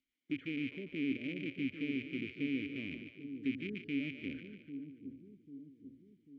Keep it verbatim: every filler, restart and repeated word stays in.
which will incorporate all the controls for the solar farm. The gear selector.